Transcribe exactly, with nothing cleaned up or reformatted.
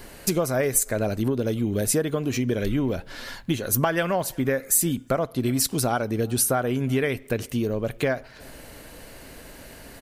cosa esca dalla tivù della Juve sia riconducibile alla Juve. Dice, sbaglia un ospite, sì, però ti devi scusare, devi aggiustare in diretta il tiro, perché